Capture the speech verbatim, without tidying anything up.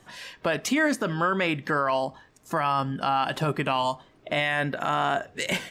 But Tear is the mermaid girl from uh, a Tokyo Doll, and uh,